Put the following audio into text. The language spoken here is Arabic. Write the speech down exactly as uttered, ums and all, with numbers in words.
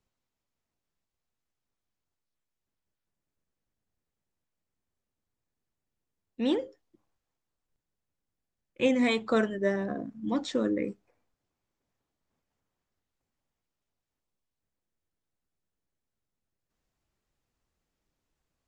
مين؟ ايه نهاية القرن ده؟ ماتش ولا ايه؟